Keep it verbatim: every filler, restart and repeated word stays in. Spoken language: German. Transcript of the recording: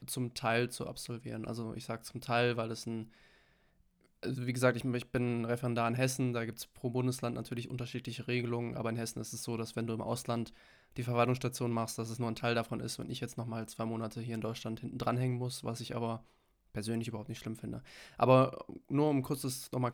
zum Teil zu absolvieren. Also ich sage zum Teil, weil es ein, also wie gesagt, ich, ich bin Referendar in Hessen, da gibt es pro Bundesland natürlich unterschiedliche Regelungen, aber in Hessen ist es so, dass wenn du im Ausland die Verwaltungsstation machst, dass es nur ein Teil davon ist und ich jetzt nochmal zwei Monate hier in Deutschland hinten dranhängen muss, was ich aber persönlich überhaupt nicht schlimm finde. Aber nur um kurz das nochmal